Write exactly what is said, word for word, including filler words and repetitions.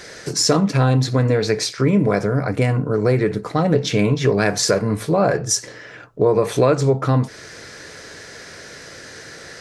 Sometimes when there's extreme weather, again, related to climate change, you'll have sudden floods. Well, the floods will come